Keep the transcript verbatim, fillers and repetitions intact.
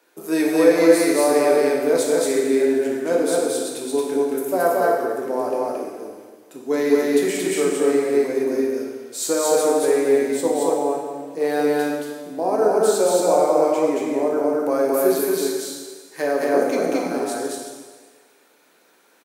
The ways that I have investigated in medicine is to look at the fabric of the body, the way the tissues are made, the way the cells are made, and so on. And modern cell biology and modern biophysics have recognized